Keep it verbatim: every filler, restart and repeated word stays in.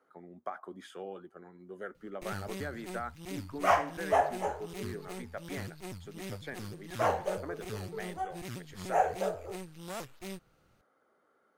con un pacco di soldi per non dover più lavorare nella propria vita, il consentereismo per costruire una vita piena, soddisfacente, dove i soldi certamente sono un mezzo necessario.